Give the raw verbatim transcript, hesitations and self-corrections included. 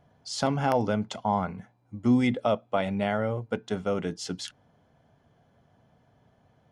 Somehow limped on, buoyed up by a narrow but devoted subscriber.